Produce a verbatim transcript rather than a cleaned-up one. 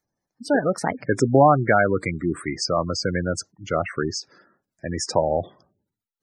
That's what it looks like. It's a blonde guy looking goofy, so I'm assuming that's Josh Freese. And he's tall.